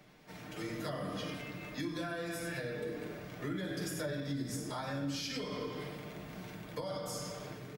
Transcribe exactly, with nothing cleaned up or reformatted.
to encourage you. You guys had brilliantest ideas, I am sure, but